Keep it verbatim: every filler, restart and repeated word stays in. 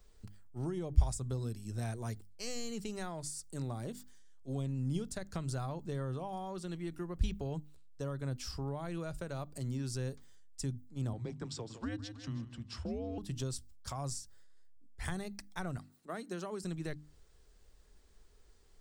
real possibility that, like anything else in life, when new tech comes out, there's always going to be a group of people that are going to try to F it up and use it to, you know, make themselves rich, to, to troll, to just cause panic. I don't know, right? There's always going to be that